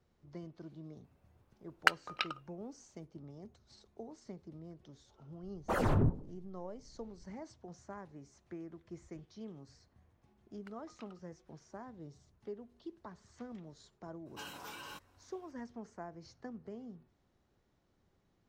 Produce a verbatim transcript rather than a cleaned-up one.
dentro de mim. Eu posso ter bons sentimentos ou sentimentos ruins, e nós somos responsáveis pelo que sentimos, e nós somos responsáveis pelo que passamos para o outro. Somos responsáveis também